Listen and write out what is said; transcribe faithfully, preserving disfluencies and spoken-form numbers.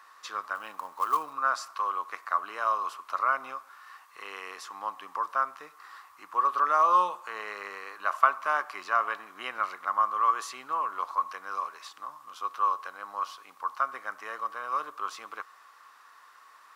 Hicieron también con columnas, todo lo que es cableado subterráneo, eh, es un monto importante. Y por otro lado, eh, la falta que ya ven, vienen reclamando los vecinos, los contenedores, ¿no? Nosotros tenemos importante cantidad de contenedores, pero siempre